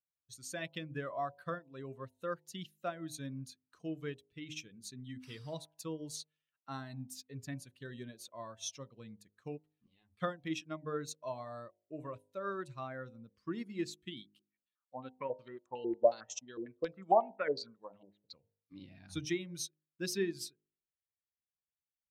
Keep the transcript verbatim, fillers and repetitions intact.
Just a second, there are currently over thirty thousand COVID patients in U K hospitals, and intensive care units are struggling to cope. Yeah. Current patient numbers are over a third higher than the previous peak on the twelfth of April last year, when twenty-one thousand were in hospital. Yeah. So, James, this is